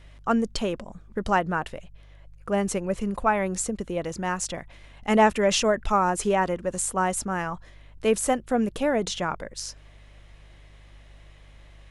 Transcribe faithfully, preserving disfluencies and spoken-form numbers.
"On the table," replied Matvei, glancing with inquiring sympathy at his master, and after a short pause he added with a sly smile, "They've sent from the carriage jobbers."